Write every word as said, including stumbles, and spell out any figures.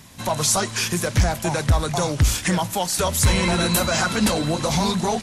I recite is that path to that dollar dough. Am I fucked up saying that it never happened? No, will the hunger grow?